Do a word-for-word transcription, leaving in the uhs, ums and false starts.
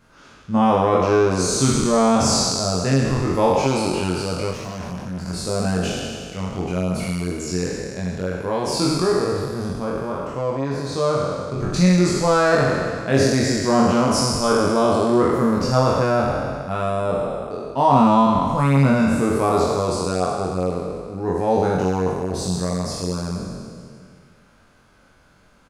Nile Rodgers, Supergrass, uh, Then Crooked Vultures, which is uh, Josh Homme from Queens of the Stone Age, John Paul Jones from Red Zet, and Dave Grohl's Supergroup, who hasn't played for like twelve years or so. The Pretenders played, A C D C's Brian Johnson played with Lars Ulrich from Metallica, uh, on and on. Queen and then Foo Fighters closed it out with a revolving door of awesome drummers for them.